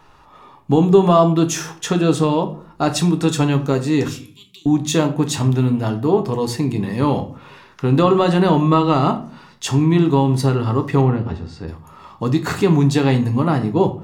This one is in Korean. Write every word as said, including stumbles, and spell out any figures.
몸도 마음도 축 처져서 아침부터 저녁까지 웃지 않고 잠드는 날도 더러 생기네요. 그런데 얼마 전에 엄마가 정밀 검사를 하러 병원에 가셨어요. 어디 크게 문제가 있는 건 아니고